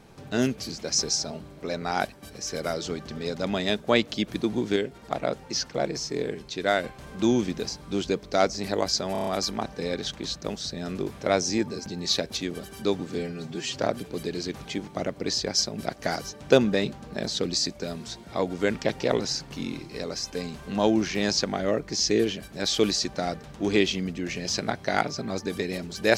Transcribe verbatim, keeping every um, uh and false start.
antes da sessão plenária, será às oito e meia da manhã, com a equipe do governo, para esclarecer, tirar dúvidas dos deputados em relação às matérias que estão sendo trazidas de iniciativa do governo do Estado, do Poder Executivo, para apreciação da Casa. Também, né, solicitamos ao governo que aquelas que elas têm uma urgência maior, que seja, né, solicitado o regime de urgência na Casa. Nós deveremos, desta